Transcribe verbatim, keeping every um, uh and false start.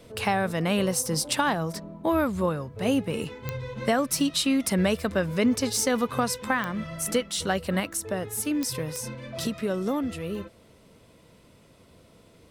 care of an A-lister's child, or a royal baby. They'll teach you to make up a vintage Silver Cross pram, stitch like an expert seamstress, keep your laundry